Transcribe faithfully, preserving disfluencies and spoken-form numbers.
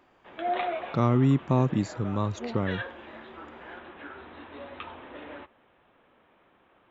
Curry Puff is a must try